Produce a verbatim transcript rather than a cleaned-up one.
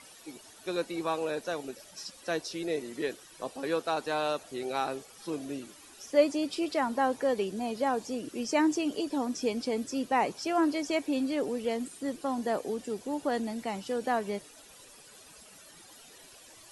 各个地方呢，在我们在区内里面啊，保佑大家平安顺利。随即区长到各里内绕境，与乡亲一同虔诚祭拜，希望这些平日无人侍奉的无主孤魂能感受到人